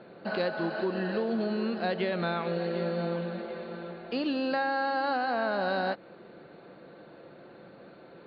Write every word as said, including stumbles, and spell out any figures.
كلهم أجمعون إلا